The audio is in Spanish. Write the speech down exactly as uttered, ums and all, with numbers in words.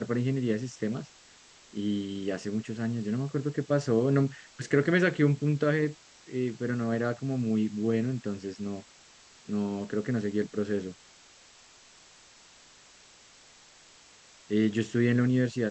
para ingeniería de sistemas y hace muchos años, yo no me acuerdo qué pasó, no, pues creo que me saqué un puntaje, eh, pero no era como muy bueno, entonces no, no, creo que no seguí el proceso. Eh, yo estudié en la universidad